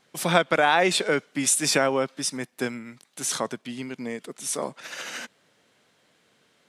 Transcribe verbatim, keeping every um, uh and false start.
Von Hebräisch etwas, das ist auch etwas mit dem, das kann der Beamer nicht oder so.